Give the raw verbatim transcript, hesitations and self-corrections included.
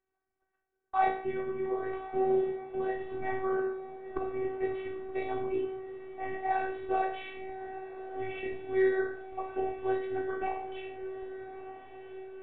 I feel you are a full-fledged member of the Adventure family, and as such, you should wear a full-fledged member badge.